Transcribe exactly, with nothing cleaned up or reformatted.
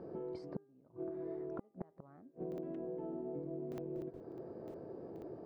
Studio. Click that one.